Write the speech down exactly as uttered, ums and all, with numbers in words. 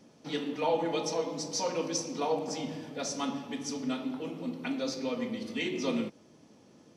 Ihrem Glauben, Überzeugungspseudowissen glauben Sie, dass man mit sogenannten Un- und Andersgläubigen nicht reden soll.